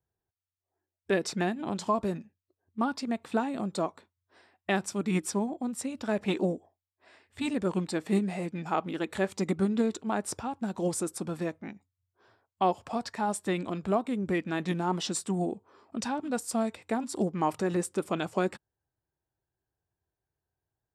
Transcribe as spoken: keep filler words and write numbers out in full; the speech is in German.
Batman und Robin, Marty McFly und Doc, R zwei D zwei und C drei P O. Viele berühmte Filmhelden haben ihre Kräfte gebündelt, um als Partner Großes zu bewirken. Auch Podcasting und Blogging bilden ein dynamisches Duo und haben das Zeug, ganz oben auf der Liste von erfolgreichen